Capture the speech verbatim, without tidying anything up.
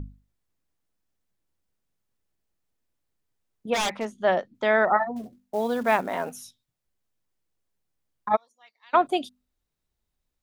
Yeah, 'cause the there are older Batmans. I was like, I don't think